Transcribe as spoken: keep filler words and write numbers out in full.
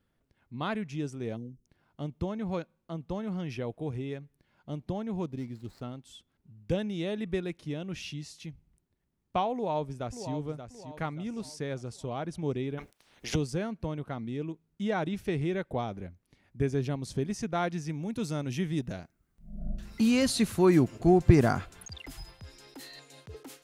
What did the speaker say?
Mário Dias Leão, Antônio, Ro... Antônio Rangel Corrêa, Antônio Rodrigues dos Santos, Daniele Belequiano Xiste, Paulo Alves da Paulo Silva, Alves da Silva Camilo César Soares Moreira, José Antônio Camelo e Ari Ferreira Quadra. Desejamos felicidades e muitos anos de vida. E esse foi o Cooperar.